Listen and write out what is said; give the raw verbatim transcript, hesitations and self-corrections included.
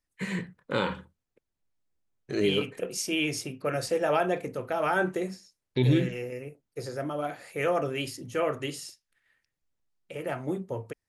Ah, digo. Y to- si, si conocés la banda que tocaba antes, Ujú. eh, que se llamaba Geordis, Jordis, era muy popera.